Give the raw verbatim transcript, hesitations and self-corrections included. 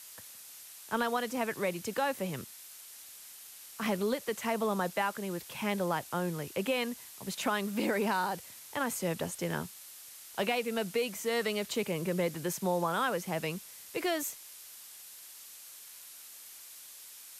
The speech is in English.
and I wanted to have it ready to go for him. I had lit the table on my balcony with candlelight only. Again, I was trying very hard, and I served us dinner. I gave him a big serving of chicken compared to the small one I was having, because